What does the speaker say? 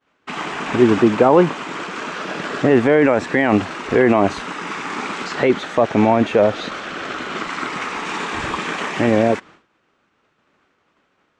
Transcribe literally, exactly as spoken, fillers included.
It is a big gully. It is very nice ground, very nice. There's heaps of fucking mine shafts. Anyway,